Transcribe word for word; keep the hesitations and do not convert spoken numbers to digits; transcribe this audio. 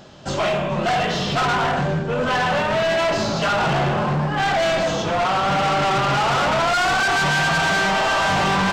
Swing, let it shine, let it shine, let it shine.